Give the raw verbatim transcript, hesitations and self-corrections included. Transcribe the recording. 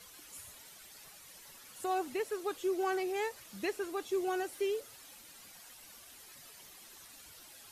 So if this is what you want to hear, this is what you want to see,